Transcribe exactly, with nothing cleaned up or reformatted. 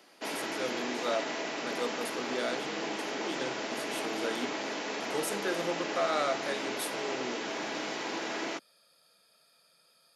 se quiser organizar naquela próxima viagem, e, né, esses shows aí. Com certeza eu vou botar Calypso